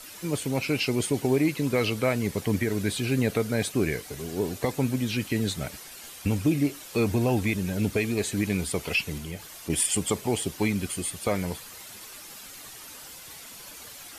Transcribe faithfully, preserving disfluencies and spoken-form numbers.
Помимо сумасшедшего высокого рейтинга, ожиданий, потом первые достижения, это одна история. Как он будет жить, я не знаю. Но были, была уверенность, ну, появилась уверенность в завтрашнем дне. То есть соцопросы по индексу социального